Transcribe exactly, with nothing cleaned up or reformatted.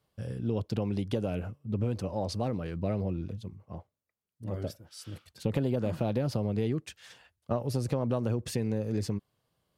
eh, låter dem ligga där. De behöver inte vara asvarma ju, bara de håller liksom, ja. Ja, just det. Snyggt. Så de kan ligga där färdiga, så har man det gjort. Ja, och sen så kan man blanda ihop sin liksom,